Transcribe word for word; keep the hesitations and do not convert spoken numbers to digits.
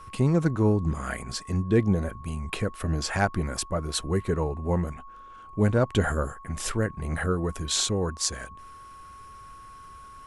King of the Gold Mines, indignant at being kept from his happiness by this wicked old woman, went up to her and, threatening her with his sword, said,